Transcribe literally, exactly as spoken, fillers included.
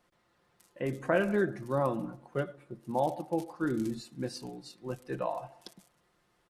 A Predator drone equipped with multiple cruise missiles lifted off.